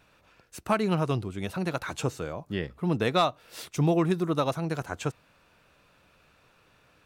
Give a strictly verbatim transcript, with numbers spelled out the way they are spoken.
스파링을 하던 도중에 상대가 다쳤어요. 예. 그러면 내가 주먹을 휘두르다가 상대가 다쳤